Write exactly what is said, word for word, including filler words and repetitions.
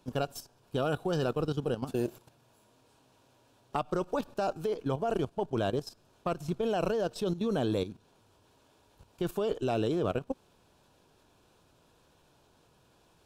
Kratz, que ahora es juez de la Corte Suprema, sí. a propuesta de los barrios populares, participé en la redacción de una ley, que fue la ley de barrios populares.